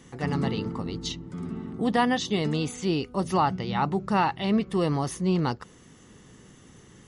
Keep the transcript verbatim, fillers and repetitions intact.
Dragana Marinković. U današnjoj emisiji Od zlata jabuka emitujemo snimak